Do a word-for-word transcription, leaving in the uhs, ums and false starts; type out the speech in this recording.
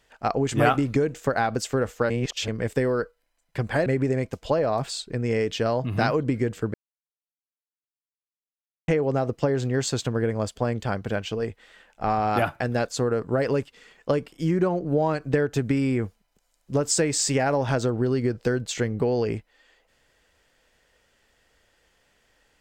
uh, which yeah. might be good for Abbotsford, a fresh team. If they were competitive, maybe they make the playoffs in the A H L. Mm-hmm. That would be good for. Hey, well, now the players in your system are getting less playing time potentially. Uh, yeah. And that sort of, right? Like, like you don't want there to be, let's say Seattle has a really good third string goalie.